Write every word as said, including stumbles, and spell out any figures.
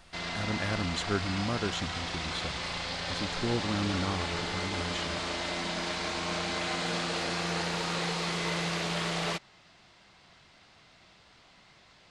Adam Adams heard him mutter something to himself as he twirled around the knob of the violation.